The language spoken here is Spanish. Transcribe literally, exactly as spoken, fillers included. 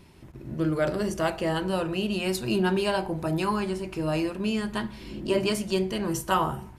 del lugar donde se estaba quedando a dormir y eso, y una amiga la acompañó, ella se quedó ahí dormida, tal, y al día siguiente no estaba.